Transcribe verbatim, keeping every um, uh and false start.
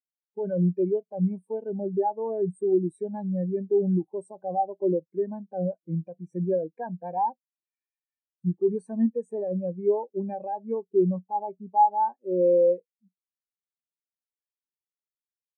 Bueno, el interior también fue remoldeado en su evolución añadiendo un lujoso acabado color crema en, ta en tapicería de Alcántara. Y curiosamente se le añadió una radio que no estaba equipada, eh,